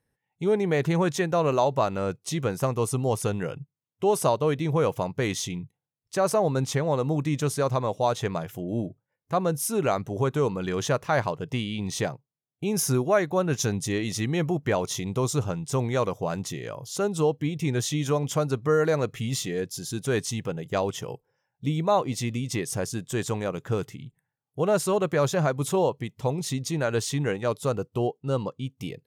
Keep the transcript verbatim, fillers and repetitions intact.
因为你每天会见到的老板呢，基本上都是陌生人，多少都一定会有防备心。加上我们前往的目的就是要他们花钱买服务，他们自然不会对我们留下太好的第一印象。因此，外观的整洁以及面部表情都是很重要的环节哦。身着笔挺的西装，穿着倍儿亮的皮鞋，只是最基本的要求。礼貌以及理解才是最重要的课题。我那时候的表现还不错，比同期进来的新人要赚得多那么一点。